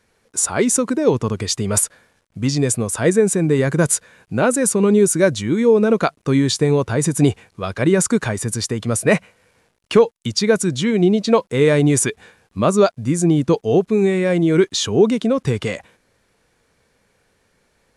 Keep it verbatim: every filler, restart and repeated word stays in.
最速でお届けしています。ビジネスの最前線で役立つ、なぜそのニュースが重要なのかという視点を大切に分かりやすく解説していきますね。今日いちがつじゅうににちの エーアイ ニュース。まずはディズニーとオープン エーアイ による衝撃の提携。